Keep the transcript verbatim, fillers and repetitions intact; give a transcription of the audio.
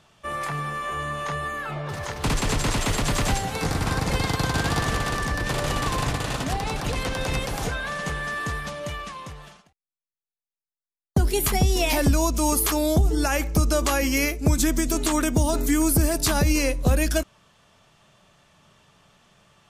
सही है। हेलो दोस्तों, लाइक तो दबाइए, मुझे भी तो थोड़े बहुत व्यूज है चाहिए। अरे कर...